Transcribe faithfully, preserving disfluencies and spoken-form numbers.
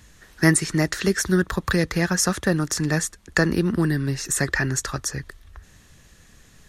Wenn sich Netflix nur mit proprietärer Software nutzen lässt, dann eben ohne mich, sagt Hannes trotzig.